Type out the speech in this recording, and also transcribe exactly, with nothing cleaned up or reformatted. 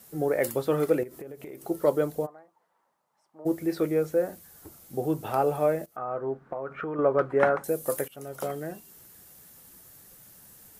মোৰ এক বছৰ হৈ গ'ল এতিয়ালৈকে একো প্ৰব্লেম পোৱা নাই স্মুথলি চলি আছে বহুত ভাল হয় আৰু পাউচৰ লগত দিয়া আছে প্ৰটেকচনৰ কাৰণে